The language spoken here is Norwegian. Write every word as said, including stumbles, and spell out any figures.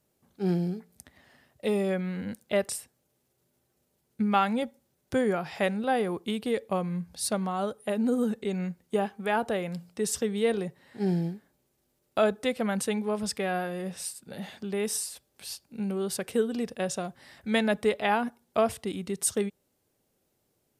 Mm. Øhm, at mange bøger handler jo ikke om så meget andet end ja, hverdagen, det trivielle. Mm. Og det kan man tænke, hvorfor skal jeg øh, læse noget så kedeligt? Altså, men at det er ofte i det trivielle.